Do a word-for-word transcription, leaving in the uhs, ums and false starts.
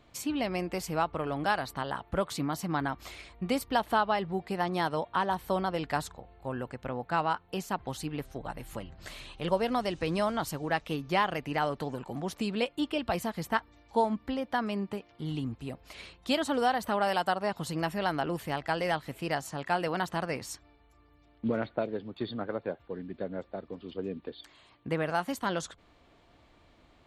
Posiblemente se va a prolongar hasta la próxima semana, desplazaba el buque dañado a la zona del casco, con lo que provocaba esa posible fuga de fuel. El gobierno del Peñón asegura que ya ha retirado todo el combustible y que el paisaje está completamente limpio. Quiero saludar a esta hora de la tarde a José Ignacio Landaluce, alcalde de Algeciras. Alcalde, buenas tardes. Buenas tardes, muchísimas gracias por invitarme a estar con sus oyentes. ¿De verdad están los